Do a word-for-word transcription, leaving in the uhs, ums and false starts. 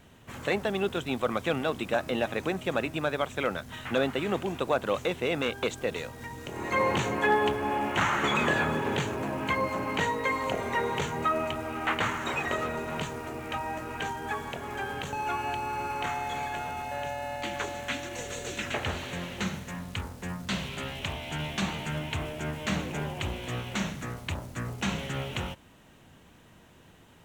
treinta minutos de información náutica en la frecuencia marítima de Barcelona, noventa y uno punto cuatro F M estéreo.